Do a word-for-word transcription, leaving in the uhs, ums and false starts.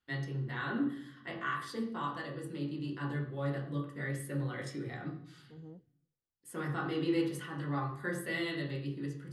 Menting them, I actually thought that it was maybe the other boy that looked very similar to him. Mhm. So I thought maybe they just had the wrong person and maybe he was